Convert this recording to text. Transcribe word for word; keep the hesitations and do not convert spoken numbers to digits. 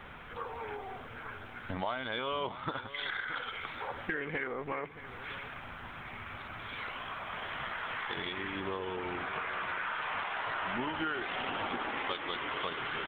Am I in Halo? You're in Halo, huh? Halo. Move your... Like, like, like...